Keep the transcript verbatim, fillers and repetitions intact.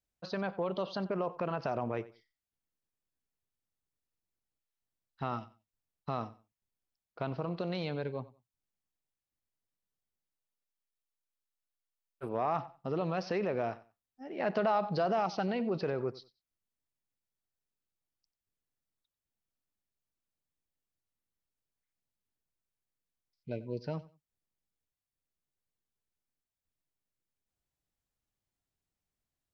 से मैं fourth option पे लॉक करना चाह रहा हूँ भाई। हाँ। हाँ। कंफर्म तो नहीं है मेरे को। वाह, मतलब मैं सही लगा। अरे यार, थोड़ा आप ज्यादा आसान नहीं पूछ रहे हो कुछ। लग पूछो।